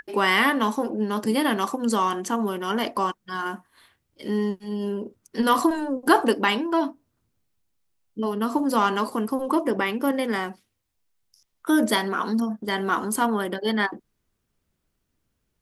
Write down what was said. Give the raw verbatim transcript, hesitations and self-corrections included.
quá, nó không, nó thứ nhất là nó không giòn, xong rồi nó lại còn à, ừm, nó không gấp được bánh cơ. Rồi nó không giòn, nó còn không gấp được bánh cơ, nên là cứ dàn mỏng thôi, dàn mỏng xong rồi được, nên là